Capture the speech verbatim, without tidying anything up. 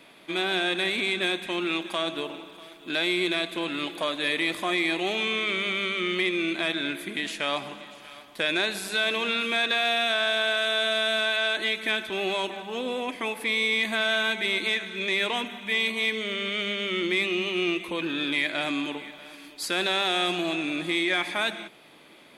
ما ليلة القدر ليلة القدر خير من ألف شهر تنزل الملائكة والروح فيها بإذن ربهم من كل أمر سلام هي حتى